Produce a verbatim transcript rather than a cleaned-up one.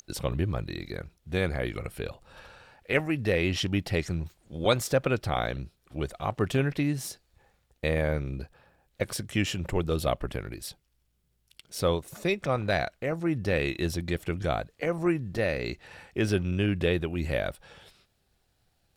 it's going to be Monday again. Then how are you going to feel? Every day should be taken one step at a time with opportunities and execution toward those opportunities. So think on that. Every day is a gift of God. Every day is a new day that we have.